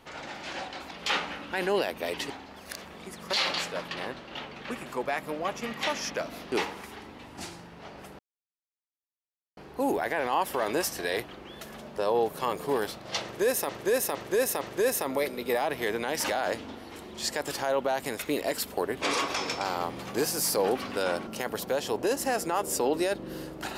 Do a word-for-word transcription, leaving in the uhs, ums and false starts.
I know that guy, too. He's crushing stuff, man. We could go back and watch him crush stuff. Ooh. Ooh, I got an offer on this today. The old Concours. This, up, this, up, this, up, this. I'm waiting to get out of here. The nice guy. Just got the title back and it's being exported. Um, this is sold, the Camper Special. This has not sold yet.